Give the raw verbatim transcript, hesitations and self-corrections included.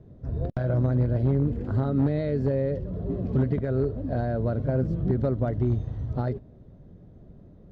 रहमानिर्रहीम। हाँ, मैं as a political workers people party आज